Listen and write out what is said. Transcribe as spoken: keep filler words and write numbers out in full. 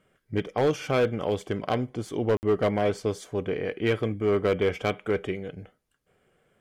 Mit Ausscheiden aus dem Amt des Oberbürgermeisters wurde er Ehrenbürger der Stadt Göttingen.